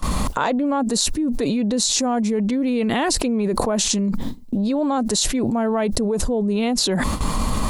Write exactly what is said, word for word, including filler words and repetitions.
I do not dispute that you discharge your duty in asking me the question. You will not dispute my right to withhold the answer.